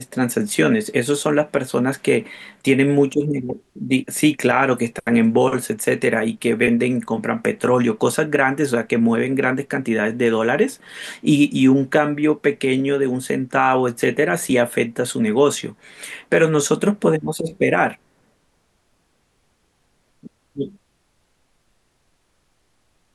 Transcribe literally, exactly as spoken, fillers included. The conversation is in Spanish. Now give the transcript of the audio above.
transacciones. Esos son las personas que tienen muchos negocios, sí, claro, que están en bolsa, etcétera, y que venden, compran petróleo, cosas grandes, o sea, que mueven grandes cantidades de dólares y, y un cambio pequeño de un centavo, etcétera, sí afecta su negocio. Pero nosotros podemos esperar.